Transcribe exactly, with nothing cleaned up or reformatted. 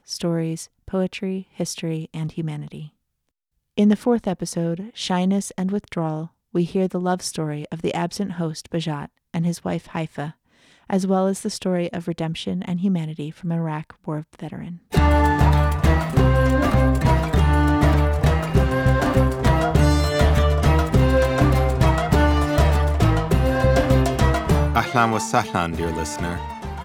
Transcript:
stories, poetry, history, and humanity. In the fourth episode, Shyness and Withdrawal, we hear the love story of the absent host Bajat and his wife Haifa, as well as the story of redemption and humanity from an Iraq war veteran. Ahlan wa sahlan, dear listener.